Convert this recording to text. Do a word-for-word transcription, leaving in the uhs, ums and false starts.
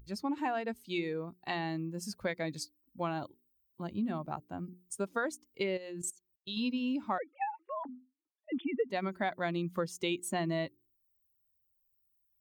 just want to highlight a few, and this is quick. I just want to let you know about them. So the first is Edie Hardcastle, and she's a Democrat running for state Senate